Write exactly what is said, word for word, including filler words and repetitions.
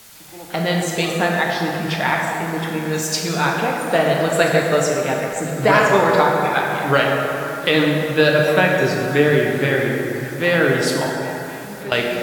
and then space-time actually contracts in between those two objects, then it looks like they're closer together. So that's what we're talking about here. Right. And the effect is very, very, very small. Like,